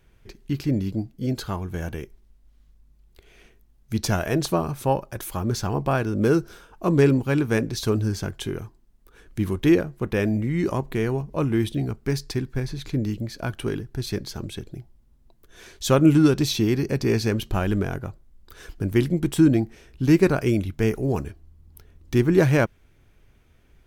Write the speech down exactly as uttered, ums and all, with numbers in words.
i klinikken i en travl hverdag. Vi tager ansvar for at fremme samarbejdet med og mellem relevante sundhedsaktører. Vi vurderer, hvordan nye opgaver og løsninger bedst tilpasses klinikkens aktuelle patientsammensætning. Sådan lyder det sjette af D S M's pejlemærker. Men hvilken betydning ligger der egentlig bag ordene? Det vil jeg her